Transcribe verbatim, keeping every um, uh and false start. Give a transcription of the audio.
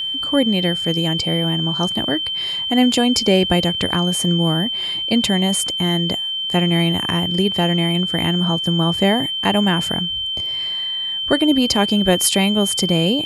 coordinator for the Ontario Animal Health Network, and I'm joined today by Doctor Alison Moore, internist and veterinarian, uh, lead veterinarian for animal health and welfare at OMAFRA. We're going to be talking about strangles today,